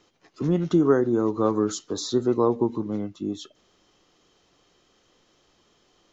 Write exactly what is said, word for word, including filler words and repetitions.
Community radio covers specific local communities.